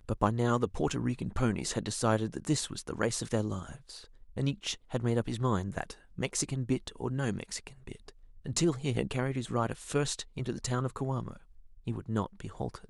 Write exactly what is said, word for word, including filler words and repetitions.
But by now the Puerto Rican ponies had decided that this was the race of their lives, and each had made up his mind that, Mexican bit or no Mexican bit, until he had carried his rider first into the town of Coamo, he would not be halted.